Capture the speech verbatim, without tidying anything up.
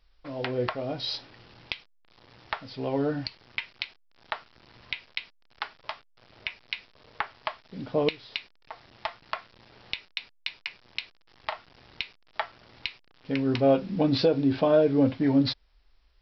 all the way across. That's lower. Getting close. Okay, we're about one seventy-five. We want to be one seventy.